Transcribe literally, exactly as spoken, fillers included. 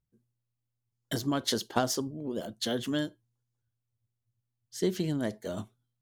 as much as possible without judgment. See if you can let go.